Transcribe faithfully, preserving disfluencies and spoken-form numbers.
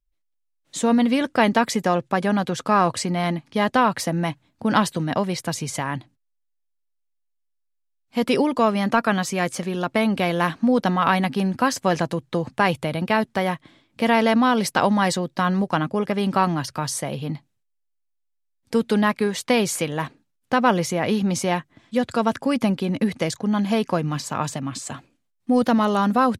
Suomen vilkkain taksitolppa jonotuskaaoksineen jää taaksemme, kun astumme ovista sisään. Heti ulko-ovien takana sijaitsevilla penkeillä muutama ainakin kasvoilta tuttu päihteiden käyttäjä keräilee maallista omaisuuttaan mukana kulkeviin kangaskasseihin. Tuttu näkyy Stacella, tavallisia ihmisiä, jotka ovat kuitenkin yhteiskunnan heikoimmassa asemassa. Muutamalla on vauhti